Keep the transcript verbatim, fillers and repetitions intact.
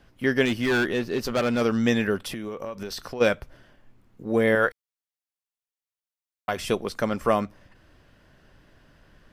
you're going to hear, it's about another minute or two of this clip where Mike Shildt was coming from.